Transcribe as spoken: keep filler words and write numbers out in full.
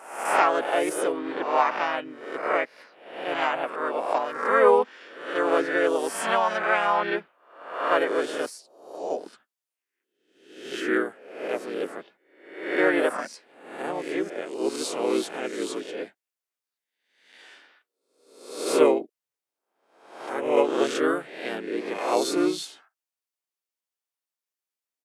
solid ice so we could walk on the creek and not have to worry about falling through. There was very little snow on the ground, but it was just cold. This year, definitely different. Very different. I'm okay with that. A little bit of snow is kind of feels okay. So, talking about winter and making houses.